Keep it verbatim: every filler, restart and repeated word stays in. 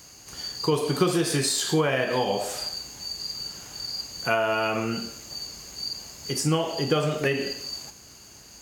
Of course, because this is squared off, um, it's not, it doesn't, they,